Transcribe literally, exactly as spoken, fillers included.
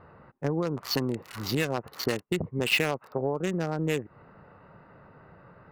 Awal-nsen itezzi ɣef tsertit mačči ɣef tɣuri neɣ anadi.